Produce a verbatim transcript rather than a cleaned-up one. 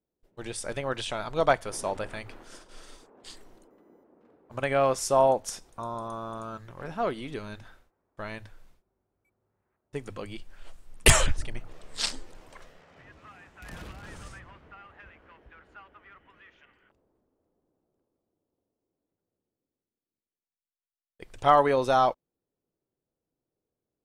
We're just, I think we're just trying, I'm going back to assault, I think. I'm gonna go assault on, where the hell are you doing, Brian? Take the boogie. Excuse me. Take the power wheels out.